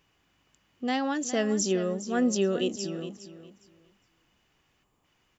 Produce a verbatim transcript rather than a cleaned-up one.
nine one seven zero one zero eight zero